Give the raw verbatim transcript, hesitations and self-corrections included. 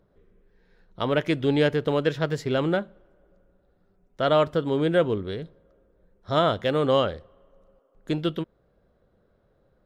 আমরা কি দুনিয়াতে তোমাদের সাথে ছিলাম না? তারা অর্থাৎ মুমিনরা বলবে, হ্যাঁ, কেন নয়, কিন্তু